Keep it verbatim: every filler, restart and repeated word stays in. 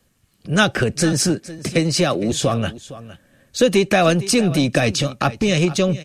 那可真是天下无双啊！所以在台湾政治界像阿扁迄种